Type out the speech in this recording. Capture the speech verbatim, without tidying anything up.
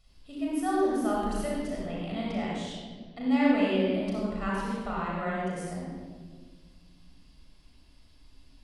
He concealed himself precipitately in a ditch, and there waited until the passers-by were at a distance.